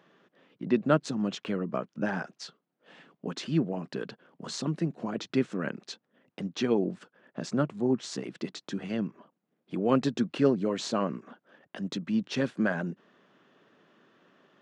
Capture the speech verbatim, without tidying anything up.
He did not so much care about that. What he wanted was something quite different, and Jove has not vouchsafed it to him. He wanted to kill your son, and to be Chef Man.